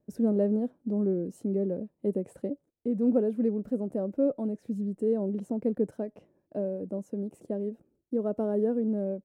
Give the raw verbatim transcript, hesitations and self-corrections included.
Souviens de l'avenir, dont le single est extrait. Et donc voilà, je voulais vous le présenter un peu en exclusivité, en glissant quelques tracks euh, dans ce mix qui arrive. Il y aura par ailleurs une